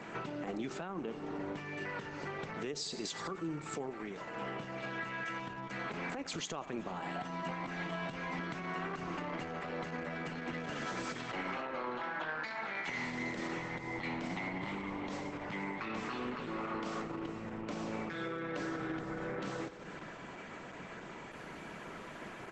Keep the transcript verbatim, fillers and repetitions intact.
And you found it. This is Hurtin' for Real. Thanks for stopping by.